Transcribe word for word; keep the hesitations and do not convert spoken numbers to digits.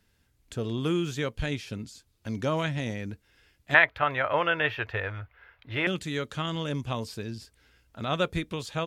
to lose your patience and go ahead, act on your own initiative, yield to your carnal impulses and other people's help